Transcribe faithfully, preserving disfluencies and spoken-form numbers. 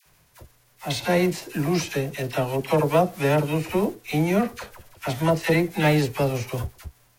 Pasahitz luze eta gotor bat behar duzu inork asmatzerik nahi ez baduzu.